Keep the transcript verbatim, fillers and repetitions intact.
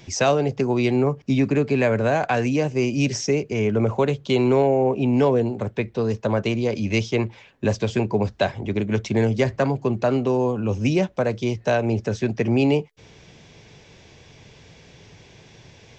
en este gobierno, y yo creo que la verdad, a días de irse, eh, lo mejor es que no innoven respecto de esta materia y dejen la situación como está. Yo creo que los chilenos ya estamos contando los días para que esta administración termine.